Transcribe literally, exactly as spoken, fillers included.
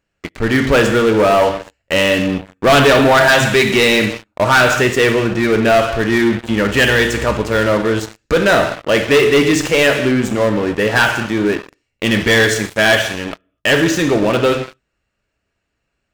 Purdue plays really well, and Rondale Moore has a big game. Ohio State's able to do enough. Purdue, you know, generates a couple turnovers. But no, like, they, they just can't lose normally. They have to do it in embarrassing fashion. And every single one of those